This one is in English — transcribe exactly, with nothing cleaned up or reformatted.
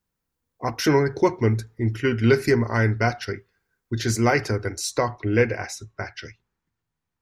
Optional equipment include lithium-ion battery, which is lighter than stock lead-acid battery.